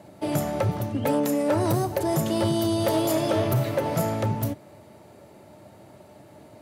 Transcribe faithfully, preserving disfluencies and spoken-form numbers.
बिना